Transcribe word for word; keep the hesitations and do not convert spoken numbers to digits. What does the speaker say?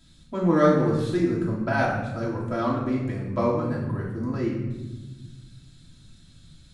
When we were able to see the combatants, they were found to be Ben Bowman and Griffin Lee.